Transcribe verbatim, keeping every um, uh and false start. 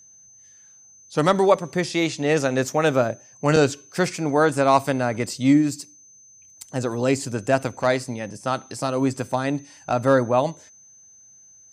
So remember what propitiation is, and it's one of a, one of those Christian words that often uh, gets used as it relates to the death of Christ, and yet it's not, it's not always defined uh, very well.